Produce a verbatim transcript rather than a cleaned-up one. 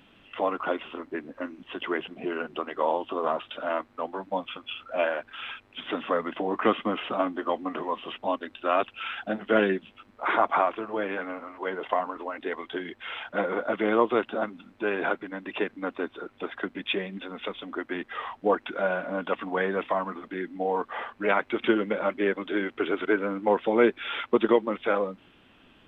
fought a crisis in, in situation here in Donegal for the last um, number of months, since, uh, since well before Christmas, and the government was responding to that in a very haphazard way, and in a way that farmers weren't able to uh, avail of it. And they had been indicating that this, this could be changed and the system could be worked uh, in a different way, that farmers would be more reactive to and, and be able to participate in it more fully. But the government fell